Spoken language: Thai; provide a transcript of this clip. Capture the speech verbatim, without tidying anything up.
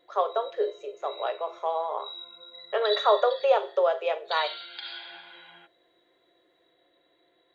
เขาต้องถือศีลสองร้อยกว่าข้อดังนั้นเขาต้องเตรียมตัวเตรียมใจ